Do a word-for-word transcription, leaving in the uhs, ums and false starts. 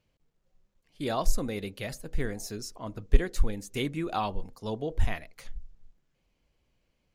He also made a guest appearances on the Bitter Twins' debut album Global Panic!